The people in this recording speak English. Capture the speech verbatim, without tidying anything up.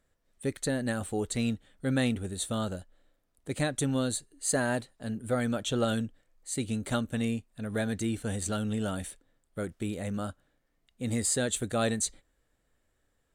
Victor, now fourteen, remained with his father. The captain was sad and very much alone, seeking company and a remedy for his lonely life, wrote B. Aymar. In his search for guidance,